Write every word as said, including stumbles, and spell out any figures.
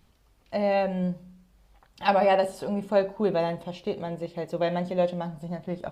Ähm, aber ja, das ist irgendwie voll cool, weil dann versteht man sich halt so, weil manche Leute machen sich natürlich auch